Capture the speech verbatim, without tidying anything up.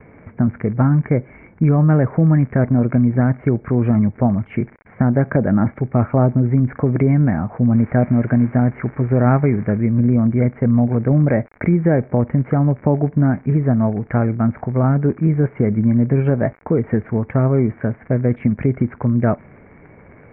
Islamske banke i omele humanitarne organizacije u pružanju pomoći. Sada kada nastupa hladno zimsko vrijeme, a humanitarne organizacije upozoravaju da bi milion djece moglo da umre, kriza je potencijalno pogubna i za novu talibansku vladu i za Sjedinjene države, koje se suočavaju sa sve većim pritiskom da